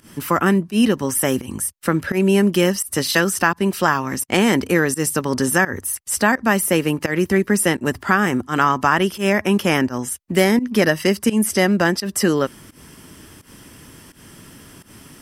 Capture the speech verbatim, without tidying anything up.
for unbeatable savings. From premium gifts to show-stopping flowers and irresistible desserts, start by saving thirty-three percent with Prime on all body care and candles. Then get a fifteen-stem bunch of tulips